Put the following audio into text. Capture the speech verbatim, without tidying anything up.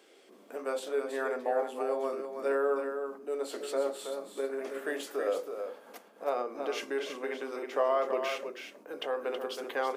invested in here in Baldwinsville, and they're doing a success. They've increased the um, distributions we can do to the tribe, which, which in turn benefits the county.